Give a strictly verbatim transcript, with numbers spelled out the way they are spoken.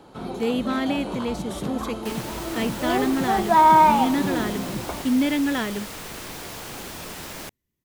ദൈവാലയത്തിലെ ശുശ്രൂഷയ്ക്ക് കൈത്താളങ്ങളാലും വീണകളാലും കിന്നരങ്ങളാലും